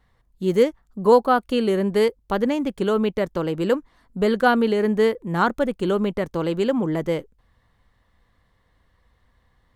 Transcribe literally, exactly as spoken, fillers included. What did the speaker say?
இது கோகாக்கில் இருந்து பதினைந்து கிலோமீட்டர் தொலைவிலும், பெல்காமிலிருந்து நாற்பது கிலோமீட்டர் தொலைவிலும் உள்ளது.